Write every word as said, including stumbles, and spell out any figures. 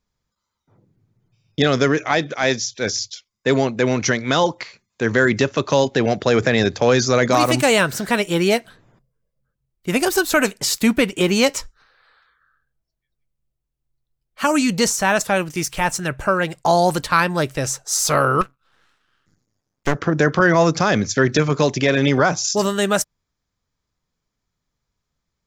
You know, the I I just they won't they won't drink milk. They're very difficult. They won't play with any of the toys that I got them. What do you think them. I am? Some kind of idiot? Do you think I'm some sort of stupid idiot? How are you dissatisfied with these cats and they're purring all the time like this, sir? They're purr- they're purring all the time. It's very difficult to get any rest. Well, then they must